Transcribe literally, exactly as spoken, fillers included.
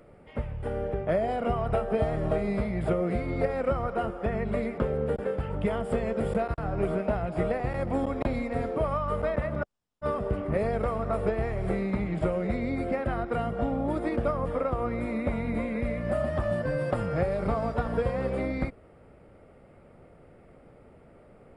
Έρωτα θέλει, η ζωή έρωτα θέλει, κι άσε τους άλλους να ζηλεύουν, είναι επόμενο. Έρωτα θέλει η ζωή και ένα τραγούδι το πρωί. Έρωτα θέλει.